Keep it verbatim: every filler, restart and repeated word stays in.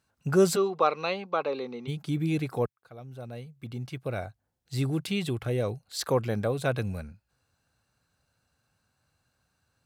गोजौ बारनाय बादायलायनायनि गिबि रिकर्ड खालामजानाय बिदिन्थिफोरा जिगुथि जौथाइआव स्कटलेन्डआव जादोंमोन।